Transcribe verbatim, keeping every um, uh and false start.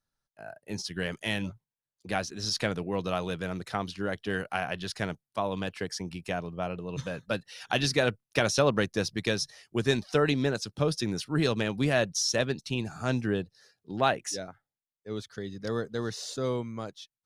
uh, Instagram. And guys, this is kind of the world that I live in. I'm the comms director. I, I just kind of follow metrics and geek out about it a little bit. But I just got to kind of celebrate this because within thirty minutes of posting this reel, man, we had seventeen hundred likes. Yeah, it was crazy. There were there was so much